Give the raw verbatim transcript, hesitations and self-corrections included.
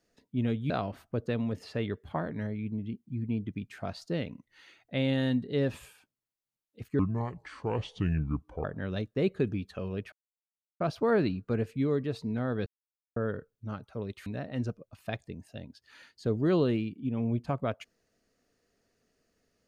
you know, yourself, but then with, say, your partner, you need you need to be trusting. And if if you're not trusting of your partner, like they could be totally tr- trustworthy, but if you're just nervous or not totally true, that ends up affecting things. So really, you know, when we talk about